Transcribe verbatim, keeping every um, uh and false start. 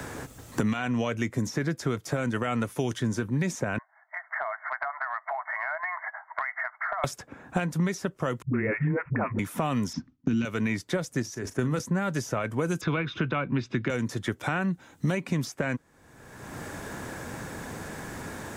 The man widely considered to have turned around the fortunes of Nissan is charged with under-reporting earnings, breach of trust and misappropriation of company funds. The Lebanese justice system must now decide whether to extradite Mister Ghosn to Japan, make him stand